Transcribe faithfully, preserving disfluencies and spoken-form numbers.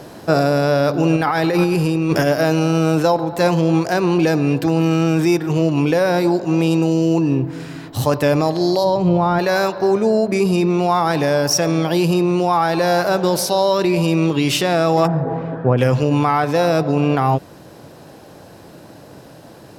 عليهم أأنذرتهم أم لم تنذرهم لا يؤمنون ختم الله على قلوبهم وعلى سمعهم وعلى أبصارهم غشاوة ولهم عذاب عظيم.